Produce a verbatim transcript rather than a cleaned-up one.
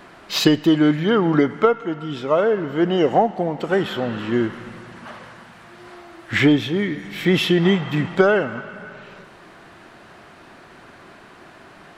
C'était le lieu où le peuple d'Israël venait rencontrer son Dieu. Jésus, Fils unique du Père,